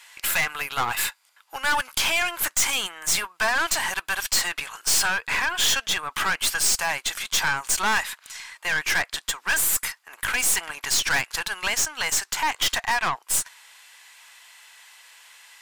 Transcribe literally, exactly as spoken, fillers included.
family life. Well, now, in caring for teens, you're bound to hit a bit of turbulence, so how should you approach this stage of your child's life? They're attracted to risk, increasingly distracted, and less and less attached to adults.